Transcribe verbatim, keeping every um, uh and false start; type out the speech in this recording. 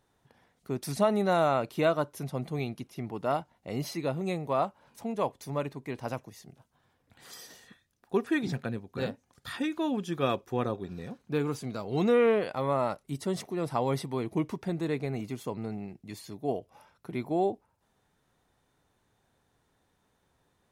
그 두산이나 기아 같은 전통의 인기팀보다 엔씨가 흥행과 성적 두 마리 토끼를 다 잡고 있습니다. 골프 얘기 잠깐 해볼까요? 네. 타이거 우즈가 부활하고 있네요. 네, 그렇습니다. 오늘 아마 이천십구 년 사월 십오일 골프 팬들에게는 잊을 수 없는 뉴스고, 그리고